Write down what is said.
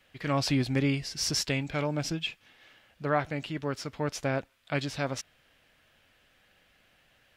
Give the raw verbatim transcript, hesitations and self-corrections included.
You can also use MIDI sustain pedal message. The Rock Band keyboard supports that. I just have a